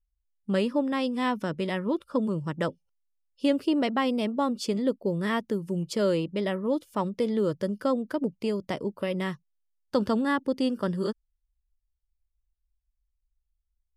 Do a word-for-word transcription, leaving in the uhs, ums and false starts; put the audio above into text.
Mấy hôm nay Nga và Belarus không ngừng hoạt động. Hiếm khi máy bay ném bom chiến lược của Nga từ vùng trời Belarus phóng tên lửa tấn công các mục tiêu tại Ukraine. Tổng thống Nga Putin còn hứa